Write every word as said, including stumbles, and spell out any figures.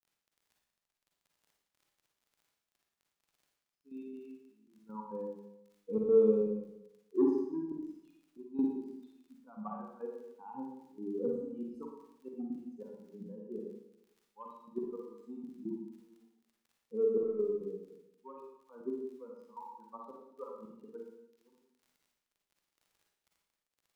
Sim, não é. é esse, esse tipo de trabalho faz parte, assim, eles são denunciados, na verdade é. Posso dizer para vocês que eu gosto de fazer situação que passa pela mente para